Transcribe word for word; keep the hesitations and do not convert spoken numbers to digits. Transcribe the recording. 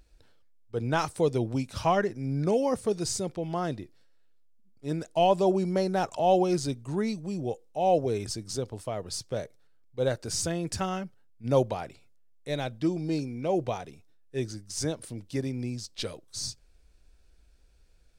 but not for the weak-hearted, nor for the simple-minded. And although we may not always agree, we will always exemplify respect. But at the same time, nobody, and I do mean nobody, is exempt from getting these jokes.